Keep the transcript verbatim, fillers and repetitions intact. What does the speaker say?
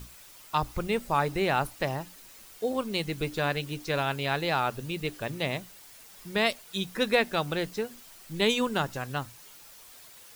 अपने फायदे आस्तै होरनें दे विचारें गी चराने आह्‌ले आदमी दे कन्नै में इक गै कमरे च नेईं होना चाह्न्नां।